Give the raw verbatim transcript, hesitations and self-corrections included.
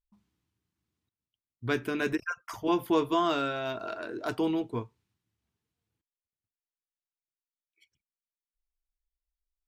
Bah, t'en as déjà trois fois vingt euh, à ton nom, quoi.